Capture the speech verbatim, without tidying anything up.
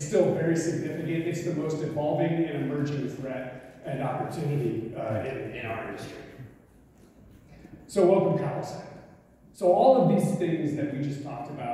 still very significant. It's the most evolving and emerging threat and opportunity uh, in, in our industry. So welcome, COWSAC. So all of these things that we just talked about